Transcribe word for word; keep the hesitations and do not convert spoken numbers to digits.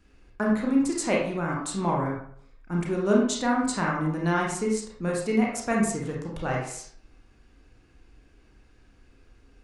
I'm coming to take you out tomorrow, and we'll lunch downtown in the nicest, most inexpensive little place.